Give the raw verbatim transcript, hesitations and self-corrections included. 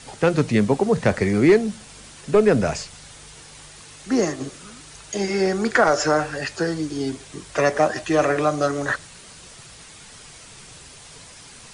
Tanto tiempo. ¿Cómo estás, querido? ¿Bien? ¿Dónde andás? Bien. Eh, en mi casa estoy, trata, estoy arreglando algunas